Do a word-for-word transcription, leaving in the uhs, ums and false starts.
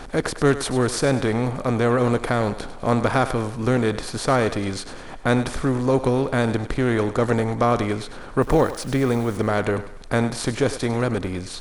Experts were sending, on their own account, on behalf of learned societies, and through local and imperial governing bodies, reports dealing with the matter and suggesting remedies.